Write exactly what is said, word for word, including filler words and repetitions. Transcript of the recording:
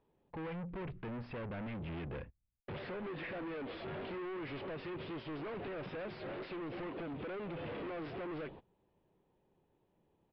Com a importância da medida. São medicamentos que hoje os pacientes do SUS não têm acesso. Se não for comprando, nós estamos aqui.